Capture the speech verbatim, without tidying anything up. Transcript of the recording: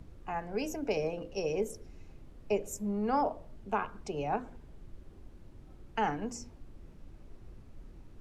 And the reason being is it's not that dear, and